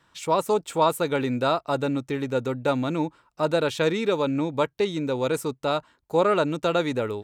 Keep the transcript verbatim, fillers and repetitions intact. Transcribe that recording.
ಶ್ವಾಸೋಚ್ಛ್ವಾಸಗಳಿಂದ ಅದನ್ನು ತಿಳಿದ ದೊಡ್ಡಮ್ಮನು ಅದರ ಶರೀರವನ್ನು ಬಟ್ಟೆಯಿಂದ ಒರೆಸುತ್ತಾ ಕೊರಳನ್ನು ತಡವಿದಳು.